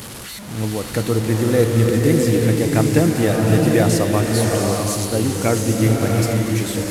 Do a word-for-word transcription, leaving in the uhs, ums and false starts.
вот, который предъявляет мне претензии, хотя контент я для тебя, собака, создаю каждый день по несколько часов.